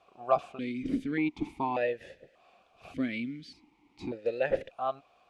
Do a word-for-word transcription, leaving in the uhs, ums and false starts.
roughly three to five frames to the left and